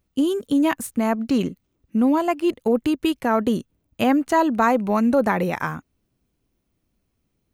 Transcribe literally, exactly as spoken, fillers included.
ᱤᱧ ᱤᱧᱟᱜ ᱥᱱᱟᱯᱰᱤᱞ ᱱᱚᱣᱟ ᱞᱟᱹᱜᱤᱫ ᱚᱴᱳᱯᱮ ᱠᱟᱹᱣᱰᱤ ᱮᱢᱪᱟᱞ ᱵᱟᱭ ᱵᱚᱱᱫᱚ ᱫᱟᱲᱮᱭᱟᱜᱼᱟ ᱾